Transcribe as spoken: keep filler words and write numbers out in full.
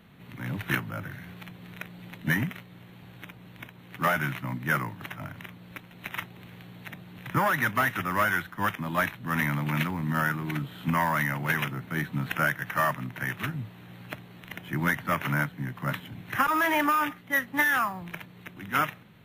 They'll feel better. Me? Riders don't get overtime. So I get back to the writer's court and the lights burning in the window and Mary Lou is snoring away with her face in a stack of carbon paper. She wakes up and asks me a question. How many monsters now? We got